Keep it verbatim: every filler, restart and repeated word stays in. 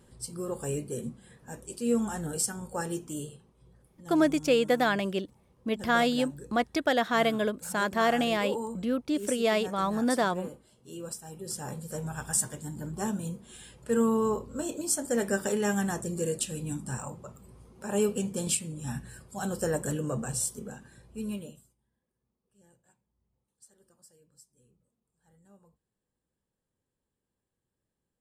siguro kayo din. At ito yung ano, isang quality. ഇറക്കുമതി ചെയ്തതാണെങ്കിൽ മിഠായിയും മറ്റ് പലഹാരങ്ങളും സാധാരണയായി ഡ്യൂട്ടി ഫ്രീ ആയി വാങ്ങുന്നതാവും. Iiwas tayo doon sa hindi tayo makakasakit ng damdamin. Pero may, minsan talaga kailangan natin diretsuhin yung tao. Para yung intention niya, kung ano talaga lumabas, di ba? Yun yun eh. Kaya, salute ako sa iyo, Boss Dave. Halimbawa, mag